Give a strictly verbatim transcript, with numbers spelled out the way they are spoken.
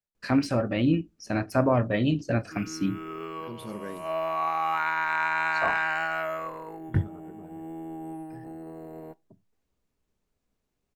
خمسة وأربعين، سنة سبعة وأربعين، سنة خمسين. خمسة وأربعين. صح.